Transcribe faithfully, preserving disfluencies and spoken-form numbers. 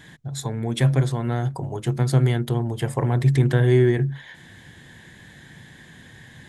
Son muchas personas con muchos pensamientos, muchas formas distintas de vivir.